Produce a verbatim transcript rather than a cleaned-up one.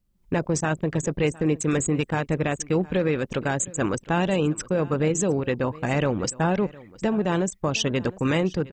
Nakon sastanka sa predstavnicima sindikata gradske uprave i vatrogasaca Mostara, Incko je obavezao ured O H R-a u Mostaru da mu danas pošalje dokument od